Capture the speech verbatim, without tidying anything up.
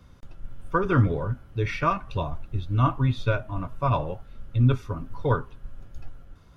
Furthermore, the shot clock is not reset on a foul in the front court.